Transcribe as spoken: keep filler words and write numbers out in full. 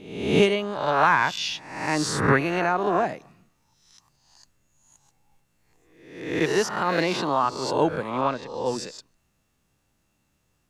hitting a latch and springing it out of the way. If this combination lock was open and you wanted to close it,